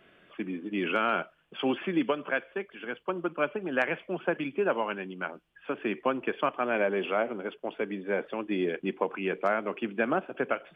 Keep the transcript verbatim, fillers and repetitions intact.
c'est les, les gens... C'est aussi les bonnes pratiques, je reste pas une bonne pratique, mais la responsabilité d'avoir un animal. Ça, c'est pas une question à prendre à la légère, une responsabilisation des, des propriétaires. Donc, évidemment, ça fait partie